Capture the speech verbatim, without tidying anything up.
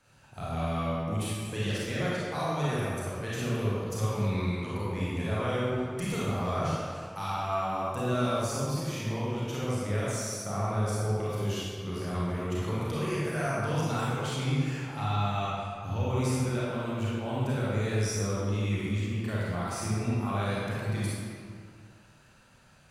Uh, buď vedia spievať, alebo vedia tancovať. Väčšinou to celkom dokopy nedávajú. Ty to dávaš a teda som si všimol, že čoraz viac stále spolupracuješ s Janom Miročíkom, ktorý je teda dosť náročný a hovorí sa teda o ňom, že on teda vie z ľudí vyžvíkať maximum, ale takým tým